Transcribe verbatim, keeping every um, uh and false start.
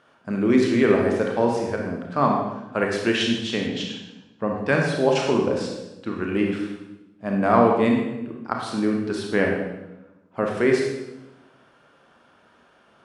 And Louise realized that Halsey had not come, her expression changed from tense watchfulness to relief, and now again to absolute despair. Her face